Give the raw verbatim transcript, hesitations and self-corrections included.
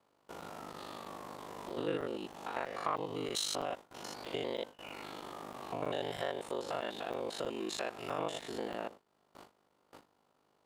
literally, I probably slept in it more than a handful of times. I will tell you exactly how much is in that.